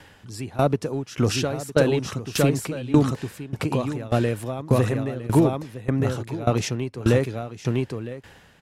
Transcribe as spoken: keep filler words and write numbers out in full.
זיהה בטעות שלושה ישראלים חטופים כאיום, הכוח ירה לעברם, והם נהרגו. בחקירה הראשונית עולה